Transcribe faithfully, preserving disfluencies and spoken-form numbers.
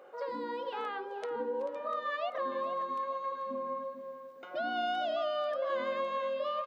这样不快乐。